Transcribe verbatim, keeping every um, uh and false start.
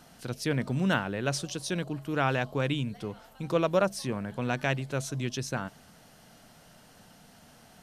Trazione comunale e l'Associazione Culturale Acquarinto, in collaborazione con la Caritas diocesana.